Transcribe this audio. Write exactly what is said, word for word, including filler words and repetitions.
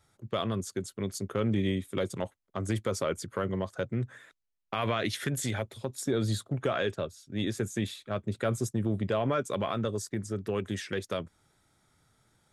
gut bei anderen Skins benutzen können, die, die vielleicht dann auch an sich besser als die Prime gemacht hätten. Aber ich finde, sie hat trotzdem, also sie ist gut gealtert. Sie ist jetzt nicht, hat nicht ganz das Niveau wie damals, aber andere Skins sind deutlich schlechter.